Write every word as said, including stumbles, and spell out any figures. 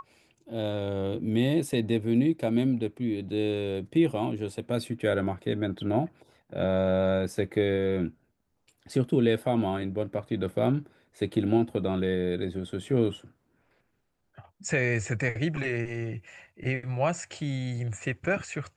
Euh, mais c'est devenu quand même de plus de pire, hein. Je ne sais pas si tu as remarqué maintenant, euh, c'est que surtout les femmes, hein, une bonne partie de femmes, c'est qu'ils montrent dans les réseaux sociaux. C'est, c'est terrible et, et moi, ce qui me fait peur surtout,